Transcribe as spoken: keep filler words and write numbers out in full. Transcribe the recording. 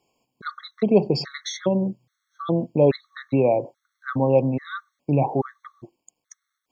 Los criterios de selección son la originalidad, la modernidad y la juventud.